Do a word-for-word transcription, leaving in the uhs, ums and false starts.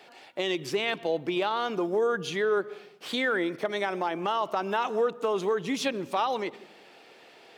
an example beyond the words you're hearing coming out of my mouth. I'm not worth those words. You shouldn't follow me.